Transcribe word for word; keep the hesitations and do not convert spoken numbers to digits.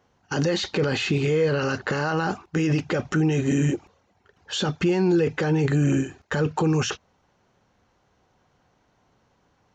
Ades che la scighera la cala, vedi che più negù, sapien le canegù, cal conosc